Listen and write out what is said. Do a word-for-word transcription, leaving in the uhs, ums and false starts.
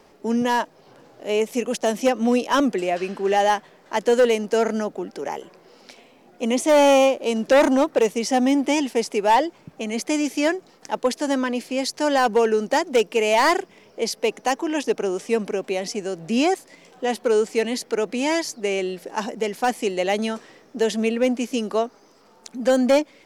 una eh, circunstancia muy amplia vinculada a todo el entorno cultural. En ese entorno, precisamente, el festival en esta edición ha puesto de manifiesto la voluntad de crear espectáculos de producción propia. Han sido diez las producciones propias del, del Fácil del año dos mil veinticinco, donde